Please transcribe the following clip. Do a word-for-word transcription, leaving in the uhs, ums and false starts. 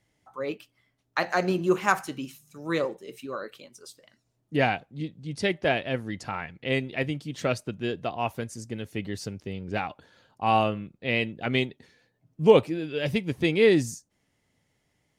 break. I, I mean, you have to be thrilled if you are a Kansas fan. Yeah, you, you take that every time. And I think you trust that the, the offense is going to figure some things out. Um, and I mean, look, I think the thing is,